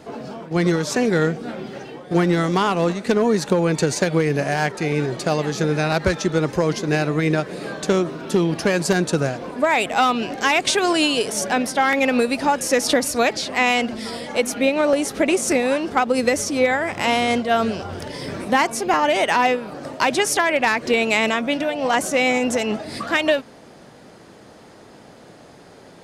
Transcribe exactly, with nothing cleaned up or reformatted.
When you're a singer, when you're a model, you can always go into segue into acting and television and that. I bet you've been approached in that arena to to transcend to that. Right. Um, I actually am starring in a movie called Sister Switch, and it's being released pretty soon, probably this year. And um, that's about it. I I just started acting, and I've been doing lessons and kind of